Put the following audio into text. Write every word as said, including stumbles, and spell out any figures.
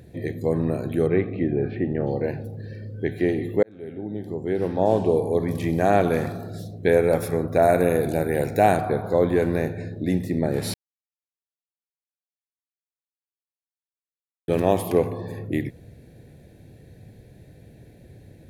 e con gli orecchi del Signore, perché quello è l'unico vero modo originale per affrontare la realtà, per coglierne l'intima essenza. Il nostro il